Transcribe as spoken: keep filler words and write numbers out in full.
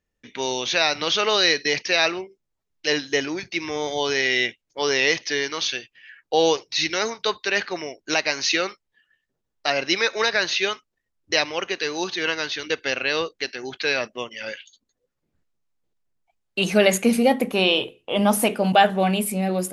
Tipo, o sea, no solo de, de este álbum, del, del último o de, o de este, no sé. O si no es un top tres como la canción, a ver, dime una canción de amor que te guste y una canción de perreo que te guste de Bad Bunny, a ver. Híjole, es que fíjate que, eh, no sé, con Bad Bunny sí me gusta